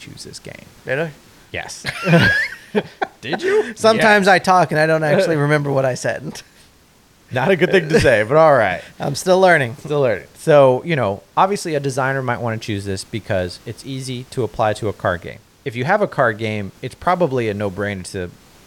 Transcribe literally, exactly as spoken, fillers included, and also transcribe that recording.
choose this game. Did I? Yes. Did you? Sometimes yes. I talk and I don't actually remember what I said. Not a good thing to say, but all right. I'm still learning. Still learning. So, you know, obviously a designer might want to choose this because it's easy to apply to a card game. If you have a card game, it's probably a no-brainer to